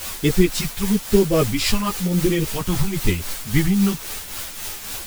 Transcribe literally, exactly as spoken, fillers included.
এতে চিত্রগুপ্ত বা বিশ্বনাথ মন্দিরের পটভূমিতে বিভিন্ন